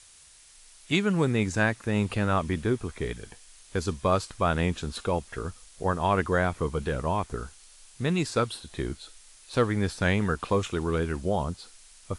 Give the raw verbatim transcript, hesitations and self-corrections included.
Even when the exact thing cannot be duplicated, as a bust by an ancient sculptor or an autograph of a dead author, many substitutes, serving the same or closely related wants,